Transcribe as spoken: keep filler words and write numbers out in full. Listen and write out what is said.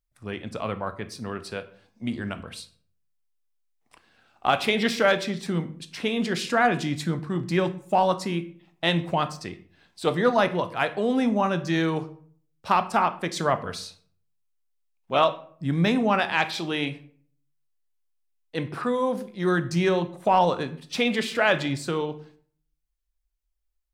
affiliate into other markets in order to meet your numbers. Uh, change your strategy to change your strategy to improve deal quality and quantity. So if you're like, look, I only want to do pop top fixer uppers, well, you may want to actually improve your deal quality, change your strategy so